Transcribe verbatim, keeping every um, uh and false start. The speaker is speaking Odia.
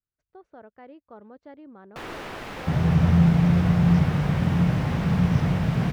ସରକାରୀ କର୍ମଚାରୀମାନଙ୍କ